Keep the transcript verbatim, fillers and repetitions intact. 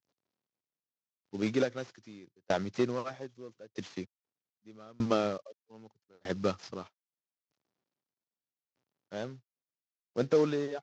وبيجي لك ناس كتير بتاع ميتين واحد تفضل تقتل فيك. دي مهمة أكتر مهمة كنت بحبها الصراحة. فاهم؟ وأنت قول لي إيه